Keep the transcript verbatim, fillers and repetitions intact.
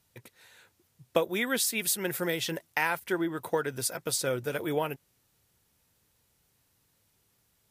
But we received some information after we recorded this episode that we wanted